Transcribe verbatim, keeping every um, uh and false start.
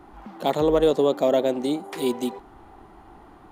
কাঁঠালবাড়ি অথবা কাওড়াকান্দি এই দিক